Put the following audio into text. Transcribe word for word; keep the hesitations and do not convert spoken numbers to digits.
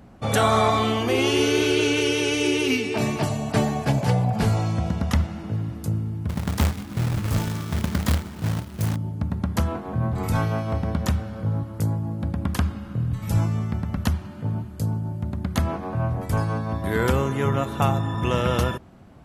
On me. Girl, you're a hot blood.